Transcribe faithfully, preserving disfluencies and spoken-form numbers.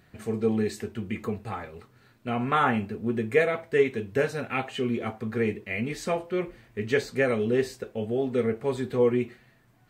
for the list to be compiled. Now mind, with the get update, it doesn't actually upgrade any software, it just get a list of all the repository